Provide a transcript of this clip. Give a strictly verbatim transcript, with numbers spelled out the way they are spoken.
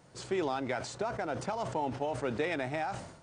Feline got stuck on a telephone pole for a day and a half.